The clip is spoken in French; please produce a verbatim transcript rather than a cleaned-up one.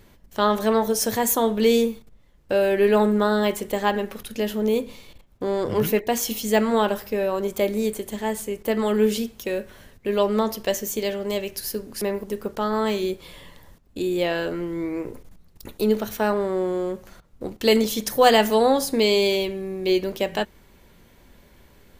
enfin vraiment se rassembler euh, le lendemain, et cetera, même pour toute la journée, on, on le Mhm. fait pas suffisamment, alors qu'en Italie, et cetera, c'est tellement logique que le lendemain, tu passes aussi la journée avec tout ce, ce même groupe de copains et, et, euh, et nous, parfois, on, on planifie trop à l'avance, mais, mais donc il n'y a pas